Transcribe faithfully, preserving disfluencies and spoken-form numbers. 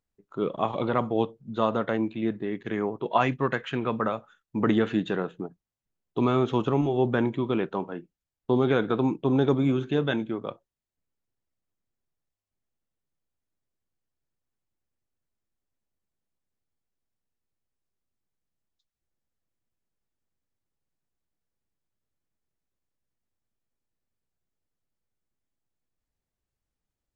एक, आ- अगर आप बहुत ज्यादा टाइम के लिए देख रहे हो तो आई प्रोटेक्शन का बड़ा बढ़िया फीचर है उसमें। तो मैं सोच रहा हूँ वो बेनक्यू का लेता हूँ भाई। तुम्हें क्या लगता है, तुम तुमने कभी यूज किया बेनक्यू का?